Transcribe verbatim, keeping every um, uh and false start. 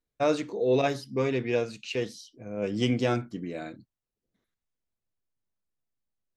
Birazcık olay böyle birazcık şey, e, yin yang gibi yani.